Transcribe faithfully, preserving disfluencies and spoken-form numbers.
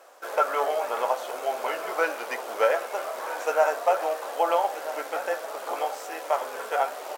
Table ronde, on aura sûrement au moins une nouvelle de découverte. Ça n'arrête pas, donc Roland, vous pouvez peut-être commencer par nous faire un